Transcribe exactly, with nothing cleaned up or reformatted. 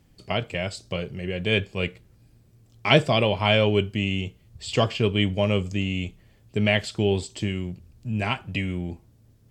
podcast, but maybe I did. Like, I thought Ohio would be structurally one of the the M A C schools to not do